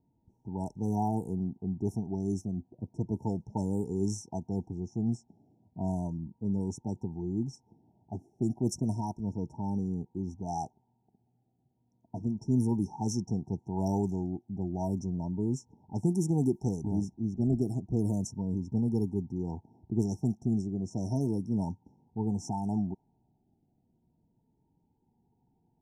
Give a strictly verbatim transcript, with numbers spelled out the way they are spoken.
threat they are in, in different ways than a typical player is at their positions um, in their respective leagues. I think what's going to happen with Ohtani is that I think teams will be hesitant to throw the the larger numbers. I think he's going to get paid. Yeah. He's he's going to get paid handsomely. He's going to get a good deal because I think teams are going to say, hey, like, you know, we're going to sign him.